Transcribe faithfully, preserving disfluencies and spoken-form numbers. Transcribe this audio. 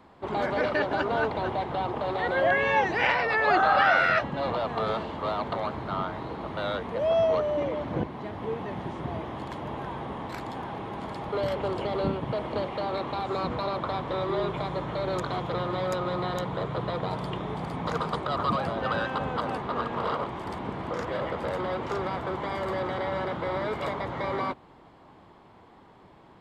November, ground point nine, American fourteen. American Kenny, six six seven, five nine final crossing the moon, traffic stadium crossing the moon, and then that is it for takeoff. Definitely nine American. nineteen, Boston, Sam, and then that is it for traffic stadium.